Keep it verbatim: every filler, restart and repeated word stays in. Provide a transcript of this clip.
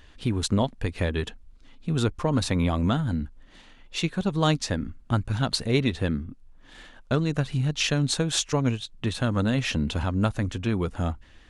He was not pig-headed. He was a promising young man. She could have liked him, and perhaps aided him, only that he had shown so strong a determination to have nothing to do with her.